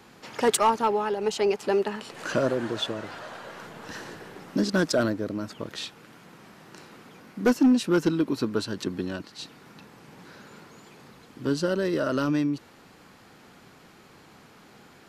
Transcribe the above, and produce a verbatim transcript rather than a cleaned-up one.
ከጨዋታ በኋላ መሸኘት ለምደሃል ካረ እንደሱ አረ ነጭናጫ ነገር ናት ባክሽ በትንሽ በትልቁ ተበሳጭብኛለች በዛ ላይ አላማ የሚ